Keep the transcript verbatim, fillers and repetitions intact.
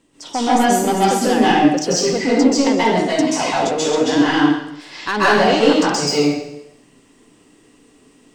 Thomas must have known that he couldn't do anything to help Georgia now, and that he had to do